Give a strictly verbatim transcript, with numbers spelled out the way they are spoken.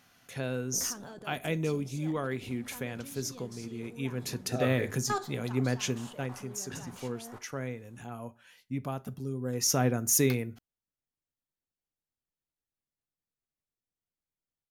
because I, I know you are a huge fan of physical media even to today, because you know you mentioned nineteen sixty-four's The Train and how you bought the Blu-ray sight unseen.